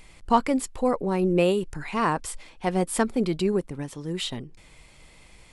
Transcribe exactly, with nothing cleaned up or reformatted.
Pauken's port wine may, perhaps, have had something to do with the resolution.